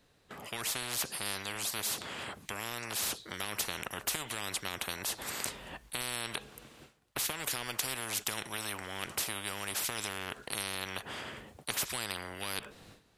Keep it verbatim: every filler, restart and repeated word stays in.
horses, and there's this bronze mountain, or two bronze mountains, and some commentators don't really want to go any further in explaining what